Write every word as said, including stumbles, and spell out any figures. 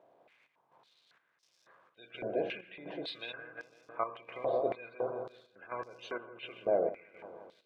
The tradition teaches men how to cross the desert and how that children should marry.